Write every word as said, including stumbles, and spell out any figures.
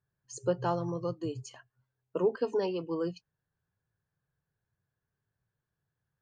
– спитала молодиця. Руки в неї були